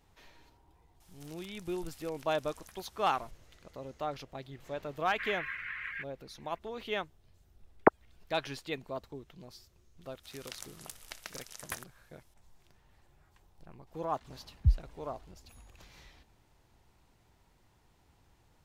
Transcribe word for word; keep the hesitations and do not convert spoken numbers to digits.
Ну и был сделан байбек от Тускара, который также погиб в этой драке, в этой суматохе. Также стенку отходит у нас дартировскую игроки команды ХХ. Прям аккуратность, вся аккуратность.